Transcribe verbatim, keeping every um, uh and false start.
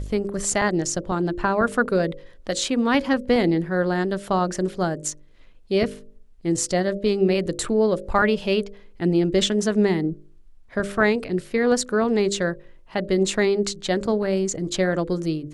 think with sadness upon the power for good that she might have been in her land of fogs and floods, if, instead of being made the tool of party hate and the ambitions of men, her frank and fearless girl nature had been trained to gentle ways and charitable deeds.